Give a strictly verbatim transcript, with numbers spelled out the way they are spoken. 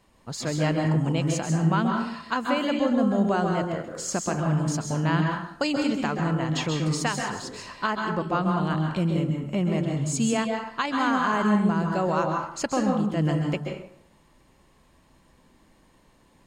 Australiano Connect sa anumang available na mobile network sa panahon ng sakuna o yung tinatawag na natural disasters at iba pang mga emerhensiya ay maaaring magawa sa pamamagitan ng teknolohiya.